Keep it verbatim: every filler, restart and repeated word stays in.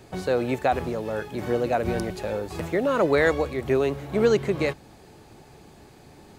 So you've got to be alert. You've really got to be on your toes. If you're not aware of what you're doing, you really could get